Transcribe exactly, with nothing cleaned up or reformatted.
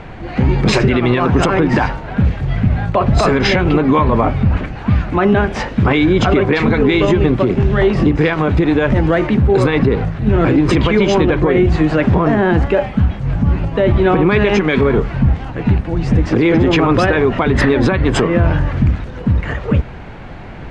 Посадили меня на кусок льда. Совершенно голова. Мои яички прямо как две изюминки. И прямо передо... Знаете, один симпатичный такой. Он... Понимаете, о чем я говорю? Прежде чем он вставил палец мне в задницу,